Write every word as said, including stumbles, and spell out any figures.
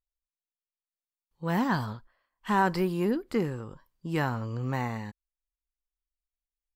Well, how do you do, young man?